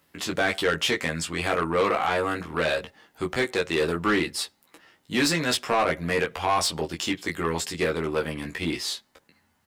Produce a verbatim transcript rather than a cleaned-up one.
To the backyard chickens, we had a Rhode Island Red who picked at the other breeds. Using this product made it possible to keep the girls together living in peace.